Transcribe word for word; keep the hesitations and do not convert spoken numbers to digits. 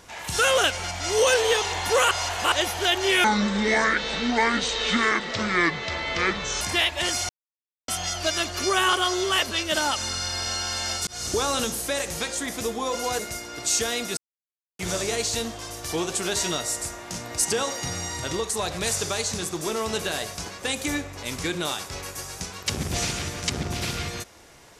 Philip William Brown is the new White Rice champion, and Step is but the crowd are lapping it up. Well, an emphatic victory for the worldwide, but shame, just humiliation for the traditionalists. Still, it looks like masturbation is the winner on the day. Thank you and good night.